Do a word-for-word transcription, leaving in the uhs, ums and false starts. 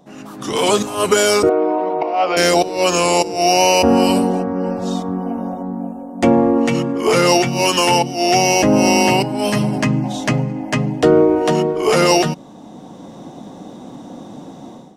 Cause my best they wanna walk. They wanna walk. They wanna